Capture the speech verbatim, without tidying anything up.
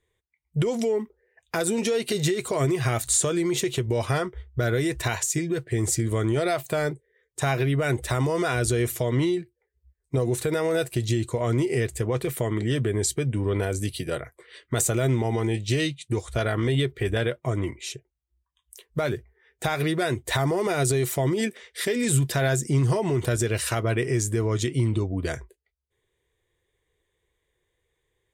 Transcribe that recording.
دوم، از اون جایی که جیک و آنی هفت سالی میشه که با هم برای تحصیل به پنسیلوانیا رفتند، تقریباً تمام اعضای فامیل، ناگفته نماند که جیک و آنی ارتباط فامیلی به نسبت دور و نزدیکی دارن. مثلا مامان جیک دخترعمه پدر آنی میشه. بله، تقریباً تمام اعضای فامیل خیلی زودتر از اینها منتظر خبر ازدواج این دو بودند.